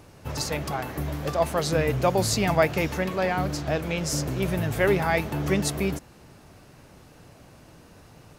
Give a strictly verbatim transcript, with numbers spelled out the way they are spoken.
At the same time, it offers a double C M Y K print layout. It means even in very high print speed,